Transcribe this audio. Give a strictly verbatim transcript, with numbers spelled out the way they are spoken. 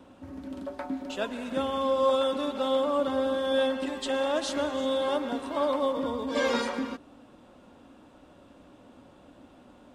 شبی یاد دارم که چشمم نخواست